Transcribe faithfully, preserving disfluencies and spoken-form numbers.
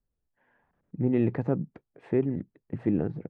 مين اللي كتب فيلم الفيل الأزرق؟